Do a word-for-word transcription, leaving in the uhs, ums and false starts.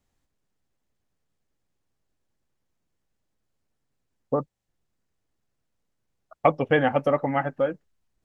حطه فين؟ يحط رقم واحد طيب.